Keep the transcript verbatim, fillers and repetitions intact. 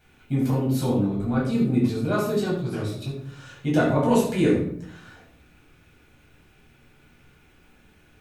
информационный локомотив. Дмитрий, здравствуйте. Здравствуйте. Итак, вопрос первый.